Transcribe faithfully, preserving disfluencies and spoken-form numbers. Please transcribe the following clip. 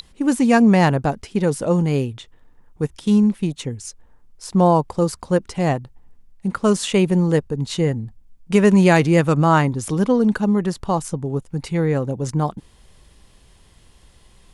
He was a young man about Tito's own age, with keen features, small, close-clipped head, and close-shaven lip and chin, given the idea of a mind as little encumbered as possible with material that was not